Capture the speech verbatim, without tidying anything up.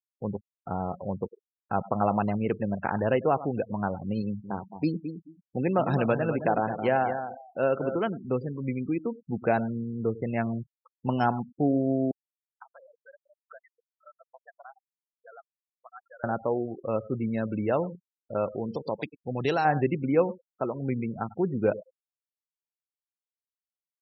untuk uh, untuk uh, pengalaman yang mirip dengan Kak Andara itu aku nggak mengalami, tapi mungkin hambatan lebih ke arah ya uh, kebetulan dosen pembimbingku itu bukan dosen yang mengampu apa ya bukan konsentrasi dalam pengajaran atau uh, studinya beliau uh, untuk topik pemodelan. Jadi beliau kalau membimbing aku juga